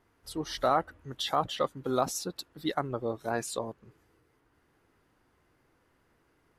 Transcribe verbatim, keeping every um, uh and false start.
so stark mit Schadstoffen belastet wie andere Reissorten.